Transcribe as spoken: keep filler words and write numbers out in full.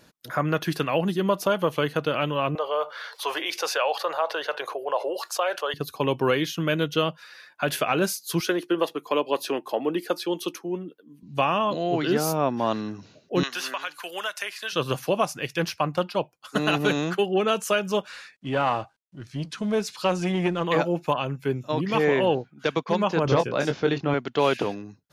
haben natürlich dann auch nicht immer Zeit, weil vielleicht hat der ein oder andere, so wie ich das ja auch dann hatte, ich hatte in Corona-Hochzeit, weil ich als Collaboration Manager halt für alles zuständig bin, was mit Kollaboration und Kommunikation zu tun war oh, und ist. Oh ja, Mann. Und mhm. das war halt Corona-technisch, also davor war es ein echt entspannter Job. Mhm. Aber in Corona-Zeiten so, ja, wie tun wir jetzt Brasilien an ja. Europa anbinden? Okay. Wie machen wir, oh, da bekommt der Job eine völlig neue Bedeutung.